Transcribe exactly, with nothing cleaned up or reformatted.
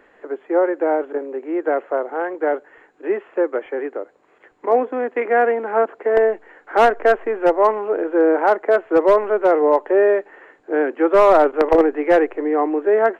بسیاری در زندگی، در فرهنگ، در زیست بشری داره. موضوع دیگر این هست که هر کسی زبان هر کس زبان را در واقع جدا از زبان دیگری که می آموزه یک